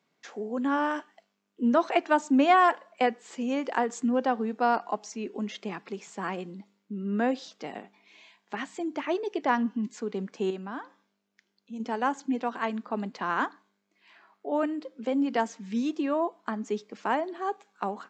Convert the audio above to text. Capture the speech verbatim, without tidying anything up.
Tona noch etwas mehr erzählt als nur darüber, ob sie unsterblich sein möchte. Was sind deine Gedanken zu dem Thema? Hinterlass mir doch einen Kommentar. Und wenn dir das Video an sich gefallen hat, auch